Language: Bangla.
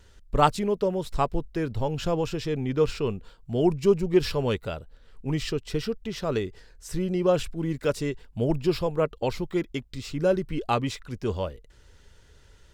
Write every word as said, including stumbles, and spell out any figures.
প্রাচীনতম স্থাপত্যের ধ্বংসাবশেষের নিদর্শন মৌর্য যুগের সময়কার। উনিশশো ছেষট্টি সালে শ্রীনিবাসপুরীর কাছে মৌর্য সম্রাট অশোকের একটি শিলালিপি আবিষ্কৃত হয়।